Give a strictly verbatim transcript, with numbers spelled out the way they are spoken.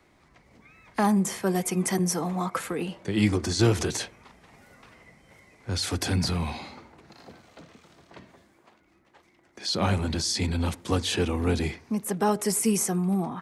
And for letting Tenzo walk free. The Eagle deserved it. As for Tenzo... this island has seen enough bloodshed already. It's about to see some more.